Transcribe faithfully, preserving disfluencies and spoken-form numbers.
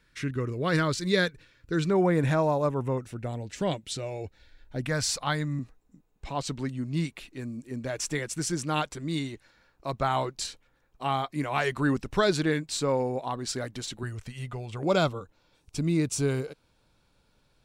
should go to the White House. And yet there's no way in hell I'll ever vote for Donald Trump. So I guess I'm possibly unique in, in that stance. This is not, to me, about, uh, you know, I agree with the president, so obviously I disagree with the Eagles or whatever. To me, it's a